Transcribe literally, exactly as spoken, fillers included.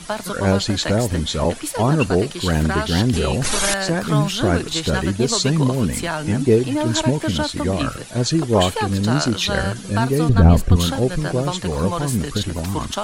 As he styled himself, Honorable Granby Granville sat in his private study this same morning, engaged in smoking a cigar, as he rocked in an easy chair and gazed out through an open glass door upon the pretty lawn.